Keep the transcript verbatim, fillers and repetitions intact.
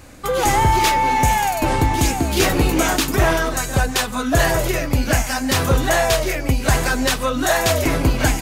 Give me my ground like I never left. Give me like I never left. Give me like I never left. Give me like